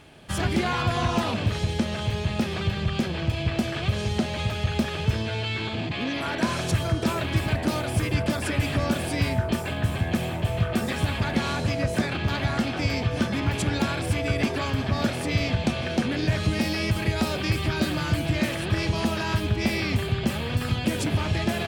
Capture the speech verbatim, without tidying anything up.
Sappiamo ma darci contorti, percorsi, di corsi e di corsi, di essere pagati, di essere paganti, di maciullarsi, di ricomporsi nell'equilibrio di calmanti e stimolanti che ci fa tenere